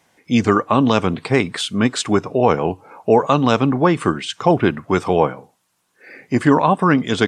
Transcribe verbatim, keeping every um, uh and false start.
either unleavened cakes mixed with oil or unleavened wafers coated with oil. If your offering is a